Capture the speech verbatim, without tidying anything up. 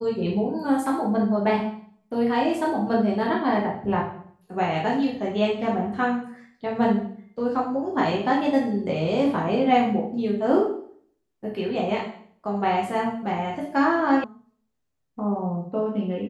Tôi chỉ muốn ờ, sống một mình thôi ba. Tôi thấy sống một mình thì nó rất là độc lập và có nhiều thời gian cho bản thân, cho mình. Tôi không muốn phải có gia đình để phải ràng buộc nhiều thứ. Tôi kiểu vậy á. Còn bà sao? Bà thích có... Ồ, tôi thì nghĩ